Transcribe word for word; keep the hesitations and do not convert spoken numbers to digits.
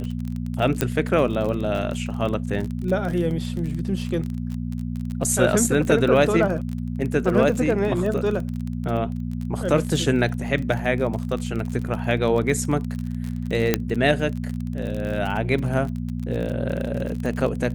فهمت الفكره ولا ولا اشرحها لك تاني؟ لا هي مش مش بتمشي كده. اصل اصل انت دلوقتي انت دلوقتي مخت... اه ما اخترتش انك تحب حاجه وما اخترتش انك تكره حاجه. هو جسمك، دماغك عاجبها